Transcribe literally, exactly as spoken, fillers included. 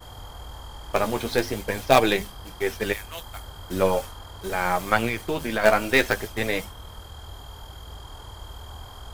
para muchos es impensable y que se le nota lo, la magnitud y la grandeza que tiene